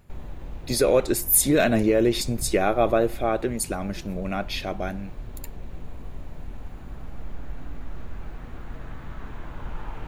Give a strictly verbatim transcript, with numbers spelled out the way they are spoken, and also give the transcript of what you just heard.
Dieser Ort ist Ziel einer jährlichen Ziara-Wallfahrt im islamischen Monat Schaban.